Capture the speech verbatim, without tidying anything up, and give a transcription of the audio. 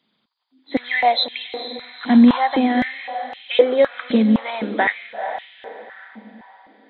Señora Smith, amiga de Anne Elliot que vive en Bath.